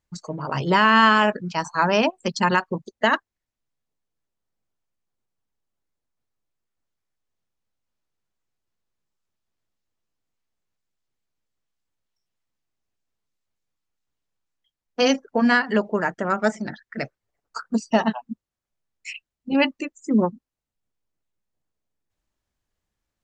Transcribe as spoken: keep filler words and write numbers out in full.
pues como a bailar, ya sabes, echar la copita. Es una locura, te va a fascinar, creo. O sea, divertidísimo.